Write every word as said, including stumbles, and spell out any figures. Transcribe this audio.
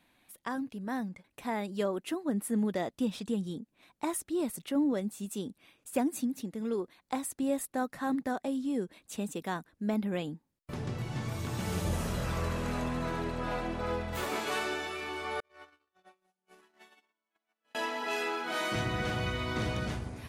On Demand 看有中文字幕的电视电影 S B S 中文集锦，详情请登录 s b s dot com dot a u 前斜杠 mentoring。